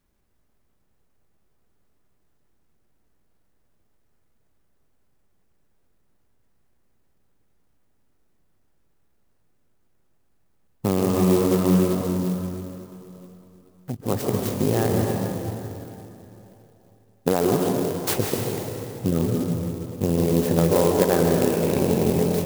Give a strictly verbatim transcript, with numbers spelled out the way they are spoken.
La posición de la luz, no, es algo grande.